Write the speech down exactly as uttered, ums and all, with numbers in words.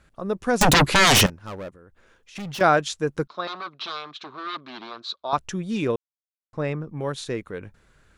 On the present occasion, however, she judged that the claim of James to her obedience ought to yield a claim more sacred.